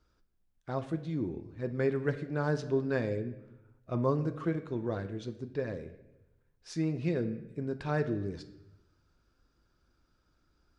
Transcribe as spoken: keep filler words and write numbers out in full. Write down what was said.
Alfred Yule had made a recognizable name among the critical writers of the day, seeing him in the title list.